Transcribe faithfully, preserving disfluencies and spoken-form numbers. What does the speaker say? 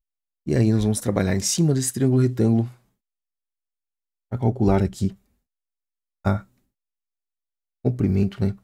E aí nós vamos trabalhar em cima desse triângulo retângulo para calcular aqui a comprimento, né,